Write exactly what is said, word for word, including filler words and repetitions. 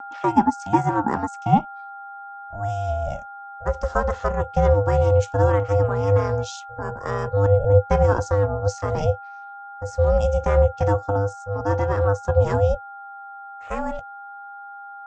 حاجة بس لازم ابقى ماسكاه وبفتح اقعد احرك كده الموبايل، يعني مش بدور على حاجة معينة، مش ببقى منتبهة اصلا انا ببص على ايه، بس المهم ايدي تعمل كده وخلاص. الموضوع ده بقى معصبني اوي. حاول